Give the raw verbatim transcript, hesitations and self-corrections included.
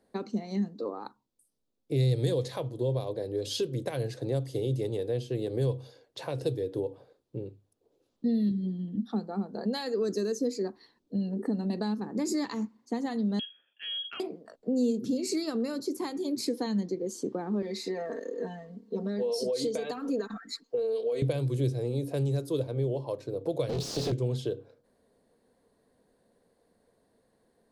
要便宜很多啊。也没有差不多吧，我感觉是比大城市肯定要便宜一点点，但是也没有差特别多。嗯。嗯，好的好的，那我觉得确实，嗯，可能没办法。但是哎，想想你们，你平时有没有去餐厅吃饭的这个习惯，或者是嗯，有没有去吃一些当地的好吃？嗯，我一般不去餐厅，因为餐厅他做的还没有我好吃呢，不管是西式中式。